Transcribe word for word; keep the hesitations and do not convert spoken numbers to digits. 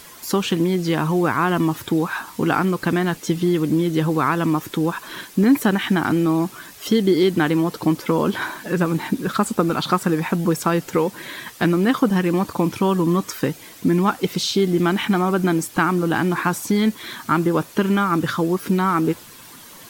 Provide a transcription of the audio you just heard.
السوشيال ميديا هو عالم مفتوح، ولأنه كمان التي في والميديا هو عالم مفتوح، ننسى نحن أنه في بإيدنا ريموت كنترول، إذا من خاصة من الأشخاص اللي بيحبوا يسيطروا، أنه بناخد هالريموت كنترول وبنطفي، بنوقف الشيء اللي ما نحن ما بدنا نستعمله لأنه حاسين عم بيوترنا، عم بيخوفنا، عم